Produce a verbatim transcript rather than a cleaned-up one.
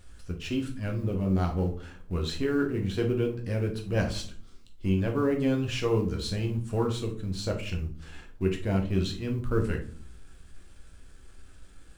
The chief end of a novel was here exhibited at its best. He never again showed the same force of conception which got his imperfect